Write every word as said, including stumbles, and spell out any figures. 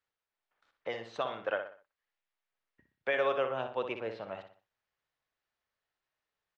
en soundtrack. Pero creo que en Spotify eso no es